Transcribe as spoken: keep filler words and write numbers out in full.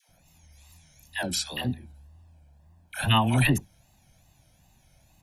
Absolutely. And, and I'll